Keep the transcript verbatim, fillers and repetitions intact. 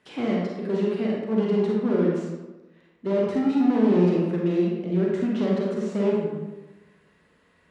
Can't, because you can't put it into words. They're too humiliating for me, and you're too gentle to say them.